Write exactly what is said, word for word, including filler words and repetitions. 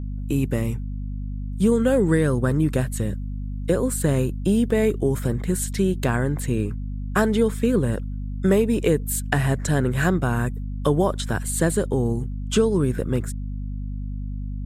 eBay. You'll know real when you get it. It'll say eBay Authenticity Guarantee. And you'll feel it. Maybe it's a head-turning handbag, a watch that says it all, jewelry that makes